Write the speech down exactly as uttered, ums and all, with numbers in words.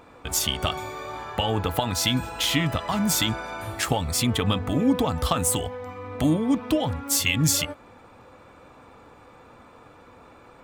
期待，包得放心，吃得安心。创新者们不断探索，不断前行。